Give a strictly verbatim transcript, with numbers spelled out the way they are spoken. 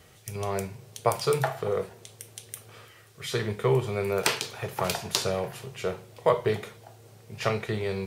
inline button for receiving calls, and then the headphones themselves, which are quite big and chunky and